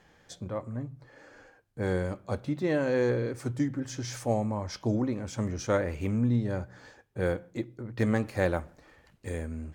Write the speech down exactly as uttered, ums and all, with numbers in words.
kristendommen, ikke? Øh, og de der øh, fordybelsesformer og skolinger, som jo så er hemmelige, øh, det man kalder øh,